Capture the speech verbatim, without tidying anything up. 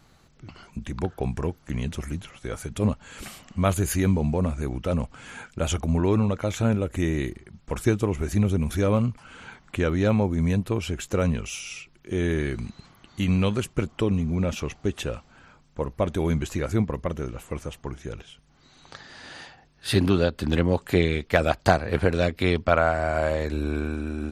Un tipo compró quinientos litros de acetona, más de cien bombonas de butano. Las acumuló en una casa en la que, por cierto, los vecinos denunciaban que había movimientos extraños eh, y no despertó ninguna sospecha por parte o investigación por parte de las fuerzas policiales. Sin duda tendremos que, que adaptar. Es verdad que para el